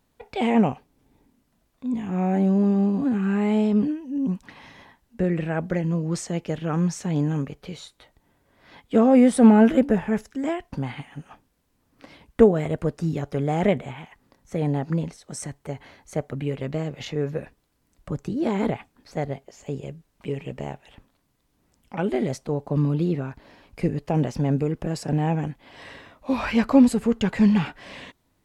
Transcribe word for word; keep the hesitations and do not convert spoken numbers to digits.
Det här nå. Ja, jo, nej. Bullrabblade nog osäker ramsa innan vi tyst. Jag har ju som aldrig behövt lärt mig här. Då är det på tid att du lär dig det här, säger Näbb-Nils och sätter sig på Bjurrebävers huvud. På tid är det, säger Bjurrebäver. Alldeles då kom Oliva kutandes med en bullpösa näven. Åh, jag kom så fort jag kunde.